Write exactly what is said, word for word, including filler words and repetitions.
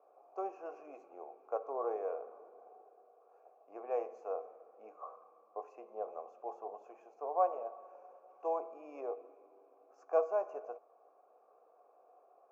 той же жизнью, которая является их повседневным способом существования, то и сказать это